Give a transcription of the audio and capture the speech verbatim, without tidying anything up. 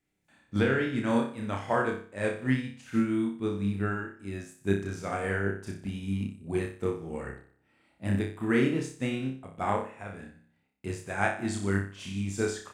Larry, you know, in the heart of every true believer is the desire to be with the Lord. And the greatest thing about heaven is that is where Jesus